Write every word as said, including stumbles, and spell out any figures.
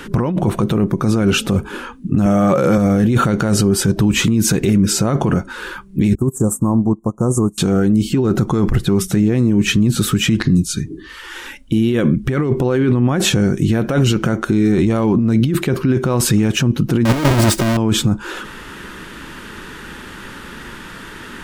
промку, в которой показали, что Риха, оказывается, это ученица Эми Сакура, и тут сейчас нам будут показывать нехилое такое противостояние ученицы с учительницей. И первую половину матча я так же, как и я на гифке отвлекался, я о чем-то тренировал безостановочно.